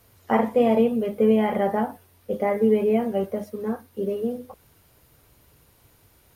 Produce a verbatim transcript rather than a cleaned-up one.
Artearen betebeharra da, eta aldi berean gaitasuna, ideien kontzientzia.